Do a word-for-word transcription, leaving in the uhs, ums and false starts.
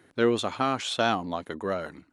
There was a harsh sound like a groan.